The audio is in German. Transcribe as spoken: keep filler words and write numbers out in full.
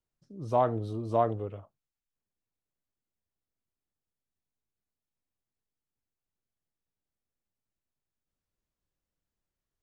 sagen, sagen würde.